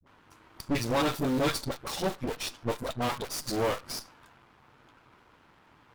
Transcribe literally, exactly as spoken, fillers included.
He's one of the most accomplished of the artist's works.